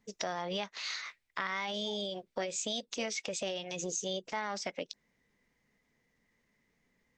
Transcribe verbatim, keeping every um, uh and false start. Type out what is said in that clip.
y todavía hay pues sitios que se necesita o se requiere